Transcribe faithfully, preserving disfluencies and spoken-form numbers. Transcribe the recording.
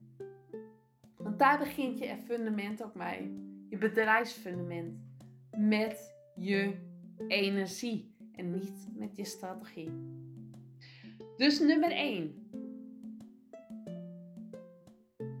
Want daar begint je fundament ook mee. Je bedrijfsfundament. Met je energie. En niet met je strategie. Dus nummer één.